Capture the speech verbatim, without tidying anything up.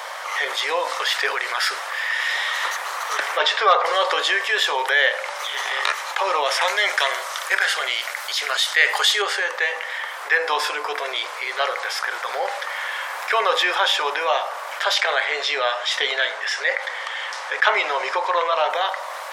返事をしております。まあ、実はこの後じゅうきゅう章で、えー、パウロはさんねんかんエペソに行きまして腰を据えて伝道することになるんですけれども、今日のじゅうはち章では確かな返事はしていないんですね。神の御心ならば